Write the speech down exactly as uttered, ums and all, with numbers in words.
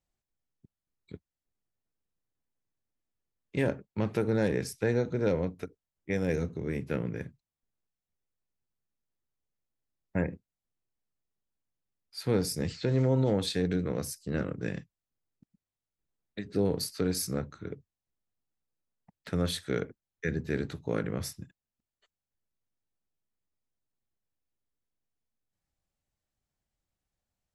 いや、全くないです。大学では全く関係ない学部にいたので、はい。そうですね。人に物を教えるのが好きなので、割とストレスなく楽しくやれてるところありますね。